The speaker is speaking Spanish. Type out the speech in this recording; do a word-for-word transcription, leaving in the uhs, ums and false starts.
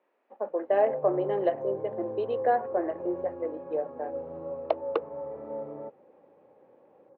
Las facultades combinan las ciencias empíricas con las ciencias religiosas.